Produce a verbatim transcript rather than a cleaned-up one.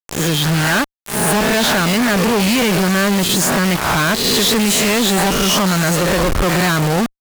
Żnia. Zapraszamy na drugi regionalny przystanek P A K. Cieszymy się, że zaproszono nas do tego programu.